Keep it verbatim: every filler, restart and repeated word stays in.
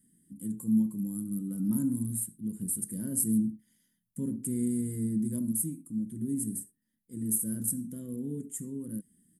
el cómo acomodan las manos, los gestos que hacen, porque, digamos, sí, como tú lo dices, el estar sentado ocho horas